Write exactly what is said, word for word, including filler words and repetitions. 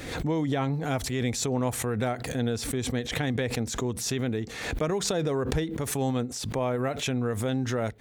Will Young, after getting sawn off for a duck in his first match, came back and scored seventy. But also the repeat performance by Rachin Ravindra.